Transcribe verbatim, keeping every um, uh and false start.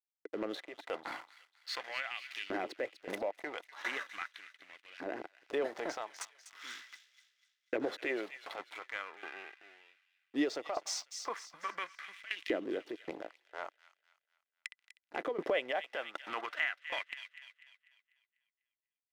manuskripten. Så har jag alltid den här aspekten i bakhuvudet. Vet Martin hur man på det här. Det är otänksamt. Mm. Jag måste ju försöka och, och, och... ge oss en chans. Puff, puff, puff, puff. Jag blir rätt riktning där. Ja. Här kommer poängjakten. Något ätbart.